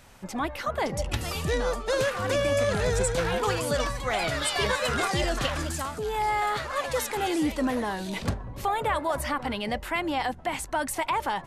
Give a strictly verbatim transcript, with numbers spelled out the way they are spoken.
To my cupboard. No, annoying little friends. You don't get it off. Yeah, I'm just gonna leave them alone. Find out what's happening in the premiere of Best Bugs Forever